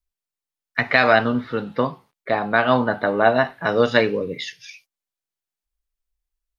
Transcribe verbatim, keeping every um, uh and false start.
Acaba en un frontó que amaga una teulada a dos aiguavessos.